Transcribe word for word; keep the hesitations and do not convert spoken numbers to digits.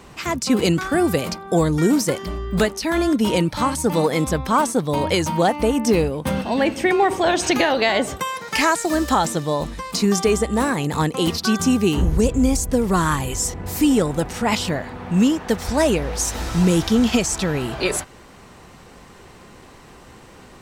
had to improve it or lose it. But turning the impossible into possible is what they do. Only three more floors to go, guys. Castle Impossible, Tuesdays at nine on H G T V. Witness the rise. Feel the pressure. Meet the players making history. It's